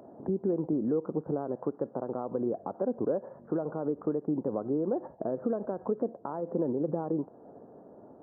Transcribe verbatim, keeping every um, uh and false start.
T twenty ලෝක කුසලාන cricket තරඟාවලිය අතරතුර ශ්‍රී ලංකාවේ ක්‍රීඩකීන්ට වගේම ශ්‍රී ලංකා ක්‍රිකට් ආයතන නිලධාරීන්